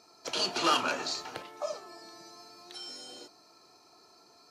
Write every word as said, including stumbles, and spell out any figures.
Plumbers.